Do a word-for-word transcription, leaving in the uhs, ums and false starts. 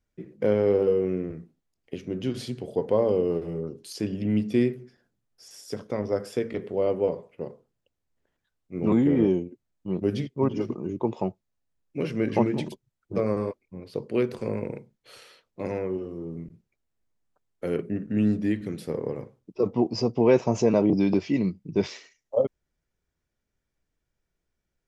Euh, et je me dis aussi, pourquoi pas, euh, c'est limiter certains accès qu'elle pourrait avoir, tu vois. Donc, Oui, euh, euh, oui. je me dis, Oui, je, je comprends. moi, je me, je me dis Franchement, que oui. ça, ça pourrait être un, un, euh, euh, une une idée comme ça, voilà. Ça, pour- ça pourrait être un scénario de, de film. De...